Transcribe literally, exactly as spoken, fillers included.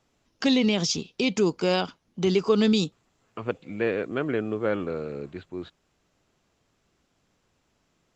que l'énergie est au cœur de l'économie. En fait, les, même les nouvelles euh, dispositions